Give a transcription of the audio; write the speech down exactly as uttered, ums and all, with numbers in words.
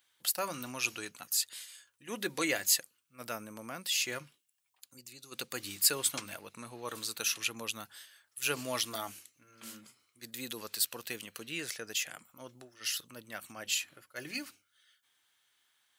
обставин не може доєднатися. Люди бояться на даний момент ще відвідувати події. Це основне. От ми говоримо за те, що вже можна, вже можна відвідувати спортивні події з глядачами. Ну, от був вже на днях матч еф ка Львів.